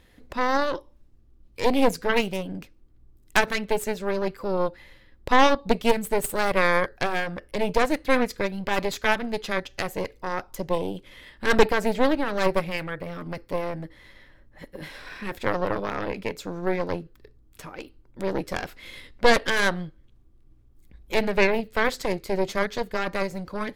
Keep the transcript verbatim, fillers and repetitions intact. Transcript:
Paul, in his greeting, I think this is really cool. Paul begins this letter, um, and he does it through his greeting by describing the church as it ought to be, um, because he's really going to lay the hammer down with them. After a little while, it gets really tight, really tough. But um, in the very first two, to the church of God that is in Corinth,